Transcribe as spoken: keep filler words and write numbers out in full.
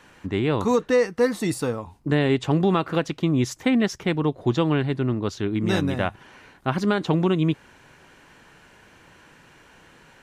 인데요. 그거 떼, 뗄 수 있어요. 네, 정부 마크가 찍힌 이 스테인리스 캡으로 고정을 해두는 것을 의미합니다. 네네. 하지만 정부는 이미